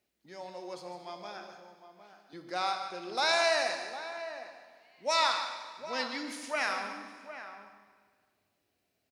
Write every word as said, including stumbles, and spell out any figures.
You don't know what's on my mind. You got to laugh. Why? When you frown,